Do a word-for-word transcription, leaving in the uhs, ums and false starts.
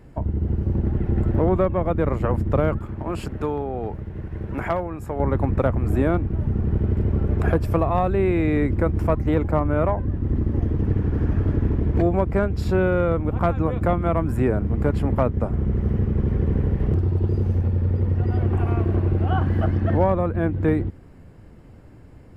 ودابا غادي نرجعوا في الطريق ونشدو، نحاول نصور لكم الطريق مزيان، حيت في الالي كانت طفات لي الكاميرا وما كانتش مقاد الكاميرا مزيان، ما كانتش مقاده. فوالا الام تي